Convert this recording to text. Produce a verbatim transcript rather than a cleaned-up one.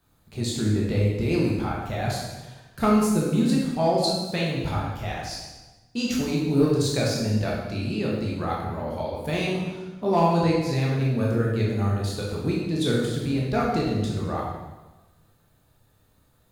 History Today Daily Podcast, comes the Music Halls of Fame podcast. Each week we'll discuss an inductee of the Rock and Roll Hall of Fame, along with examining whether a given artist of the week deserves to be inducted into the Rock